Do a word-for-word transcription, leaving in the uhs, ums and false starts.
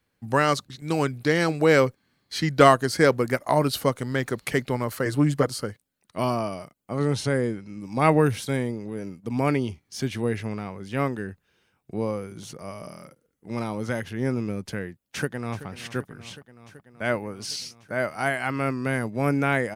Brown's knowing damn well she dark as hell, but got all this fucking makeup caked on her face. What you about to say? Uh, I was gonna say my worst thing when the money situation when I was younger was uh, when I was actually in the military, tricking off tricking on strippers. Off, tricking off, tricking that was that. I I remember, man, one night